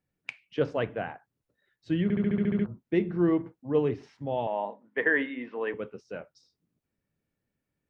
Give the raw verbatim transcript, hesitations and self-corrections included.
just like that. So you do big group really small very easily with the Sims.